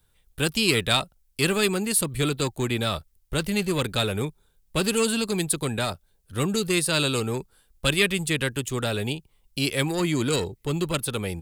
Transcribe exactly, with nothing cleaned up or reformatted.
ప్రతి ఏటా ఇరవై మంది సభ్యులతో కూడిన ప్రతినిధి వర్గాలను పది రోజులకు మించకుండా రెండు దేశాలలోనూ పర్యటించేటట్టు చూడాలని ఈ ఎంఒయులో పొందుపరచడమైంది.